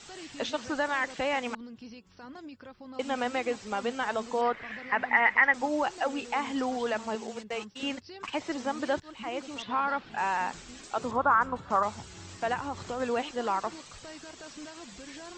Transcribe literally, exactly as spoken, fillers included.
الشخص ده انا عارفاه يعني ما ميموريز ما بيننا علاقات، ابقى انا جوه قوي اهله لما يبقوا متضايقين احس بالذنب ده طول حياتي مش هعرف اتغاضى عنه بصراحه. فلا هختار الواحد اللي اعرفه.